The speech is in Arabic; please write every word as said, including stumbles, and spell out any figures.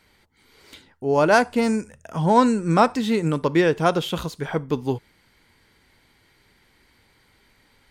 ولكن هون ما بتجي انه طبيعة هذا الشخص بيحب الظهور